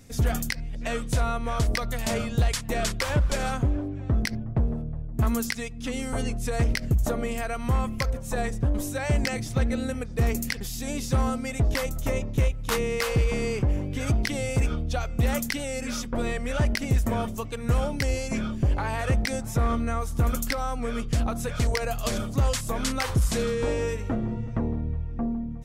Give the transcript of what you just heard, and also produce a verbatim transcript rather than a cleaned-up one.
Strap. Every time I fucking hate like that, bear, bear. How much dick can you really take? Tell me how that motherfucker taste. I'm saying next like a lemonade. And she ain't showing me the cake, cake, cake, cake. Kitty, kitty, drop that kitty. She playing me like kids, motherfucker, no midi. I had a good time, now it's time to come with me. I'll take you where the ocean flows, something like the city.